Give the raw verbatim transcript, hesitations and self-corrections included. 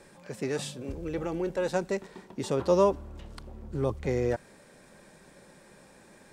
Es decir, es un libro muy interesante y sobre todo lo que